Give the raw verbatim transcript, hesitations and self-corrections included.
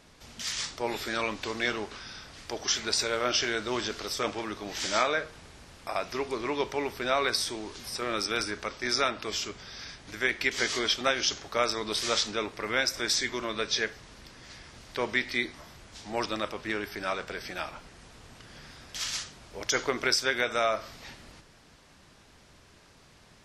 polufinalnom turniru pokušati da se revanšira da uđe pred svojom publikom u finale, a drugo, drugo polufinale su Crvena zvezda i Partizan, to su dve ekipe koje su najviše pokazale u dosadašnjem delu prvenstva i sigurno da će to biti možda na papiru i finale pre finala. Očekujem pre svega da